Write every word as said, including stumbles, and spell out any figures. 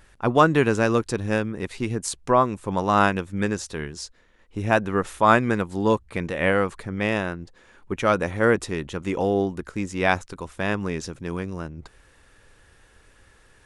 I wondered as I looked at him if he had sprung from a line of ministers. He had the refinement of look and air of command, which are the heritage of the old ecclesiastical families of New England.